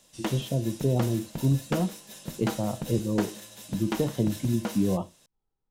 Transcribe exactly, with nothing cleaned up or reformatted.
Frantsesa dute ama hizkuntza eta edo dute gentilizioa.